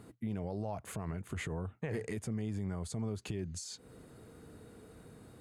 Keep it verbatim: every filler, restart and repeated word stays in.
you know, a lot from it for sure. Yeah. It's amazing though. Some of those kids,